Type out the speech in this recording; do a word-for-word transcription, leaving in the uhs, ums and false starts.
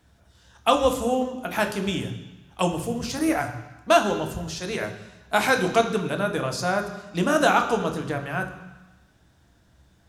أو مفهوم الحاكمية أو مفهوم الشريعة. ما هو مفهوم الشريعة؟ أحد يقدم لنا دراسات لماذا عقمت الجامعات